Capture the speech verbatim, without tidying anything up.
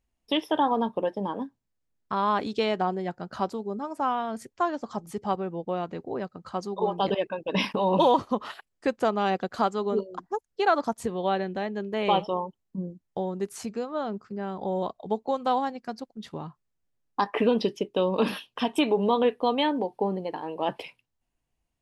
쓸쓸하거나 그러진 않아? 아, 이게 나는 약간 가족은 항상 식탁에서 같이 밥을 먹어야 되고, 약간 어, 가족은, 야- 나도 약간 그래. 어, 어, 그렇잖아. 약간 가족은 음, 한 끼라도 같이 먹어야 된다 했는데, 맞아. 음. 어, 근데 지금은 그냥, 어, 먹고 온다고 하니까 조금 좋아. 아, 그건 좋지 또. 같이 못 먹을 거면 먹고 오는 게 나은 것 같아.